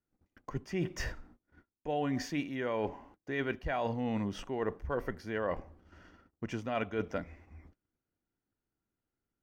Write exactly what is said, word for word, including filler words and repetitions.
critiqued Boeing C E O David Calhoun, who scored a perfect zero, which is not a good thing.